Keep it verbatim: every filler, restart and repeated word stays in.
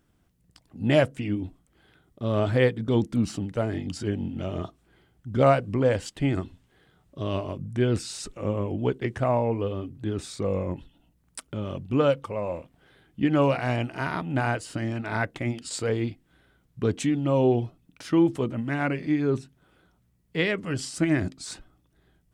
nephew uh, had to go through some things, and uh, God blessed him. Uh, this, uh, what they call uh, this uh, uh, blood clot. You know, and I'm not saying I can't say, but you know, truth of the matter is, ever since